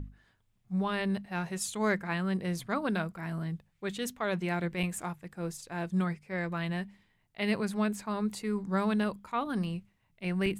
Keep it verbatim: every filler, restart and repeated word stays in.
One uh, historic island is Roanoke Island, which is part of the Outer Banks off the coast of North Carolina, and it was once home to Roanoke Colony, a late